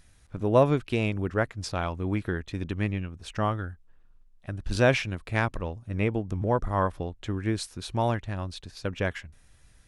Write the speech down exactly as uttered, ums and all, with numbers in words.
For the love of gain would reconcile the weaker to the dominion of the stronger, and the possession of capital enabled the more powerful to reduce the smaller towns to subjection.